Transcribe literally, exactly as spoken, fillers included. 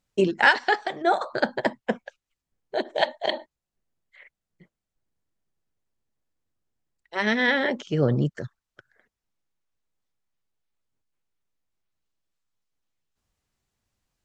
Y, ah, no, ah, qué bonito.